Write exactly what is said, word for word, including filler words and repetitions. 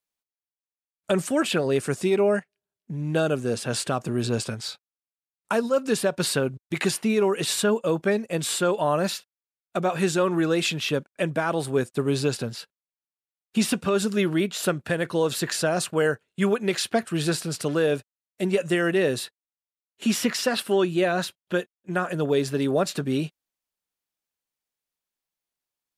Unfortunately for Theodore, none of this has stopped the resistance. I love this episode because Theodore is so open and so honest about his own relationship and battles with the resistance. He supposedly reached some pinnacle of success where you wouldn't expect resistance to live, and yet there it is. He's successful, yes, but not in the ways that he wants to be.